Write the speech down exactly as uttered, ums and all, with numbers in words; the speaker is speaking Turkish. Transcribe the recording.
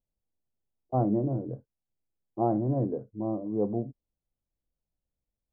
Aynen öyle. Aynen öyle. Ma ya bu